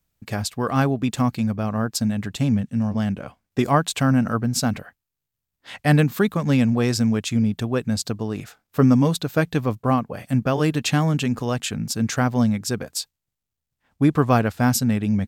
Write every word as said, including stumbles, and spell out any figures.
podcast where I will be talking about arts and entertainment in Orlando, the arts turn an urban center, and infrequently in ways in which you need to witness to believe, from the most effective of Broadway and ballet to challenging collections and traveling exhibits. We provide a fascinating mix